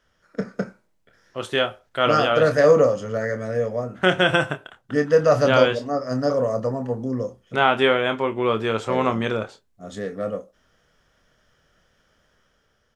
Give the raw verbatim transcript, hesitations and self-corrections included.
Hostia, claro, Nada, ya ves. trece euros, o sea que me da igual. Yo intento hacer Ya todo por ves. ne- en negro, a tomar por culo. O sea, Nada, tío, que le den por culo, tío. Son unos eh, mierdas. así, claro.